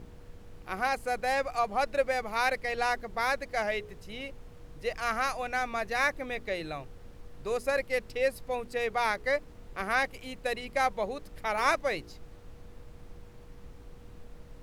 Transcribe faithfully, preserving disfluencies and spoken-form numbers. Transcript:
अहाँ सदैव अभद्र व्यवहार कयलाक बाद कहैत छी जे अहाँ ओना मजाकमे कयलहुँ। दोसरकेँ ठेस पहुँचयबाक अहाँक ई तरीका बहुत खराप अछि।